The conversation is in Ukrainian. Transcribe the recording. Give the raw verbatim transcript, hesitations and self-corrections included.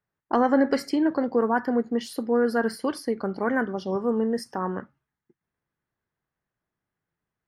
Але вони постійно конкуруватимуть між собою за ресурси і контроль над важливими містами.